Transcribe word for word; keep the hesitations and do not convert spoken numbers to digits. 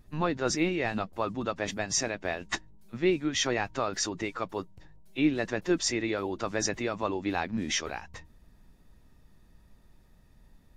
Majd az Éjjel-nappal Budapestben szerepelt, végül saját talkszóté kapott, illetve több széria óta vezeti a Való Világ műsorát.